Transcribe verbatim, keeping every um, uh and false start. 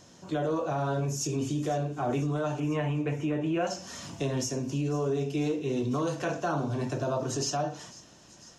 Claro, uh, significan abrir nuevas líneas investigativas en el sentido de que eh, no descartamos en esta etapa procesal